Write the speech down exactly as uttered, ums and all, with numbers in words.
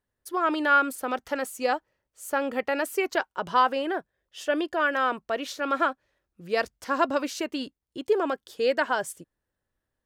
स्वामिनां समर्थनस्य, सङ्घटनस्य च अभावेन श्रमिकाणां परिश्रमः व्यर्थः भविष्यति इति मम खेदः अस्ति।